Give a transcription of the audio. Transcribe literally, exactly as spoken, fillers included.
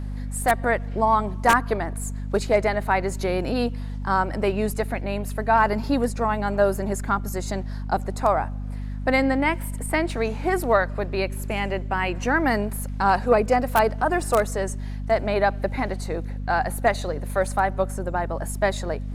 separate long documents, which he identified as J and E, um, and they used different names for God, and he was drawing on those in his composition of the Torah. But in the next century, his work would be expanded by Germans uh, who identified other sources that made up the Pentateuch, uh, especially the first five books of the Bible, especially.